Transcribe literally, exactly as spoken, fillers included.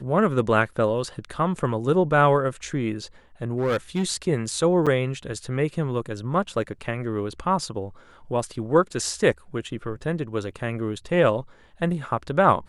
One of the blackfellows had come from a little bower of trees, and wore a few skins so arranged as to make him look as much like a kangaroo as possible, whilst he worked a stick which he pretended was a kangaroo's tail, and he hopped about.